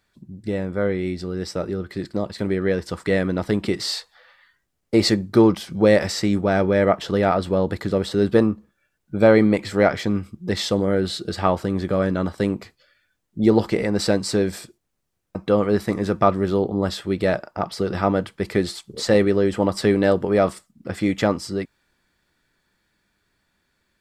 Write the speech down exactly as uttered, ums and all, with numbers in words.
game very easily, this, that, the other, because it's not. It's going to be a really tough game, and I think it's it's a good way to see where we're actually at as well, because obviously there's been very mixed reaction this summer as as how things are going, and I think you look at it in the sense of, I don't really think there's a bad result unless we get absolutely hammered, because say we lose one or two nil, but we have a few chances.